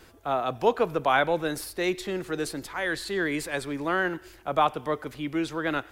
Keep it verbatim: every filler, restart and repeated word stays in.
uh, a book of the Bible, then stay tuned for this entire series as we learn about the book of Hebrews. We're going to